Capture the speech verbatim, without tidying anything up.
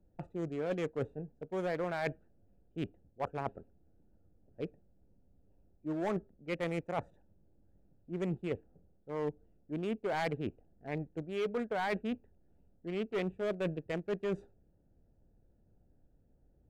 asked you the earlier question, suppose I don't add heat, what will happen, right? You won't get any thrust even here. So, you need to add heat, and to be able to add heat, you need to ensure that the temperatures